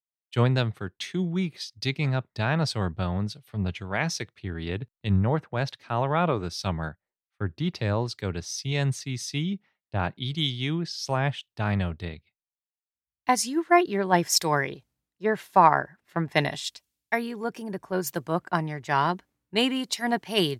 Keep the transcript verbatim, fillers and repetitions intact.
Join them for two weeks digging up dinosaur bones from the Jurassic period in northwest Colorado this summer. For details, go to cncc.edu slash dinodig. As you write your life story, you're far from finished. Are you looking to close the book on your job? Maybe turn a page